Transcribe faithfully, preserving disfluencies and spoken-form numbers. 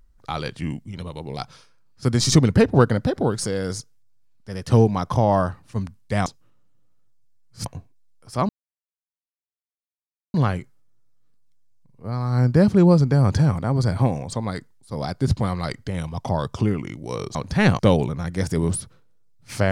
I'll let you, you know, blah, blah, blah, blah. So then she showed me the paperwork, and the paperwork says that they towed my car from down. So, so I'm like, well, I definitely wasn't downtown. I was at home. So I'm like, so at this point, I'm like, damn, my car clearly was downtown stolen. I guess there was fast.